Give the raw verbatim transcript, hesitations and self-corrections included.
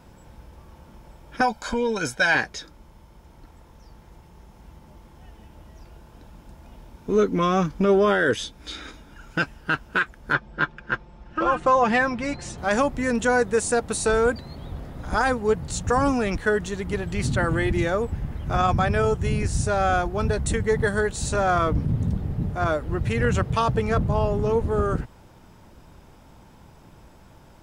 How cool is that? Look, Ma, no wires. Well, fellow ham geeks, I hope you enjoyed this episode. I would strongly encourage you to get a D-Star radio. Um, I know these uh, one point two gigahertz uh, uh, repeaters are popping up all over